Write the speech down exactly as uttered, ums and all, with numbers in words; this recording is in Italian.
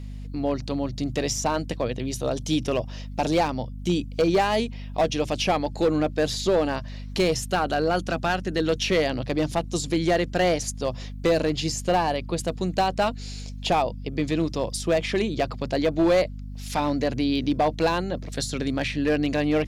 molto molto interessante, come avete visto dal titolo parliamo di A I. Oggi lo facciamo con una persona che sta dall'altra parte dell'oceano, che abbiamo fatto svegliare presto per registrare questa puntata. Ciao e benvenuto su Actually, Jacopo Tagliabue, founder di, di Bauplan, professore di machine learning alla New York